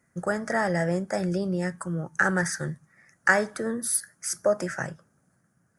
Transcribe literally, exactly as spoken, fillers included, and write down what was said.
Se encuentra a la venta en línea como Amazon, iTunes, Spotify.